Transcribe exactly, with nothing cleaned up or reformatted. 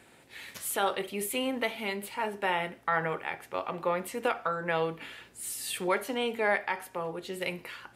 So if you've seen, the hint has been Arnold Expo. I'm going to the Arnold Schwarzenegger Expo, which is in